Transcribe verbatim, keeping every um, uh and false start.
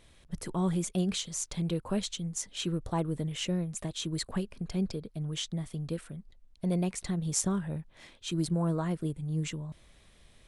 But to all his anxious, tender questions, she replied with an assurance that she was quite contented and wished nothing different. And the next time he saw her, she was more lively than usual.